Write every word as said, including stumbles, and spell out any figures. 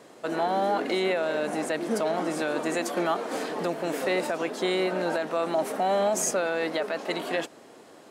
Et euh, des habitants, des, euh, des êtres humains. Donc on fait fabriquer nos albums en France, il euh, n'y a pas de pelliculage.